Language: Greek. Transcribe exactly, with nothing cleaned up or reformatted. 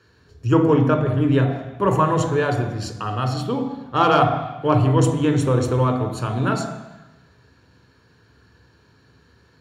Δύο κολλητά παιχνίδια προφανώς χρειάζεται τις ανάσες του. Άρα ο αρχηγός πηγαίνει στο αριστερό άκρο της άμυνας.